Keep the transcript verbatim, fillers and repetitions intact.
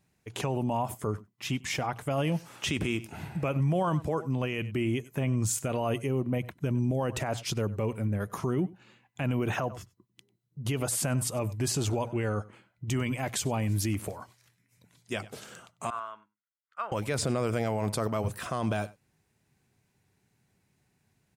They killed them off for cheap shock value. Cheap heat. But more importantly, it'd be things that like it would make them more attached to their boat and their crew, and it would help give a sense of this is what we're doing X, Y, and Z for. Yeah. Um, oh, I guess another thing I want to talk about with combat